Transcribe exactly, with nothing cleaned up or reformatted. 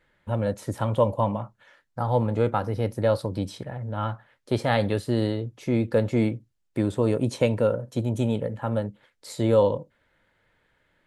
他们的持仓状况嘛，然后我们就会把这些资料收集起来。那接下来你就是去根据，比如说有一千个基金经理人，他们持有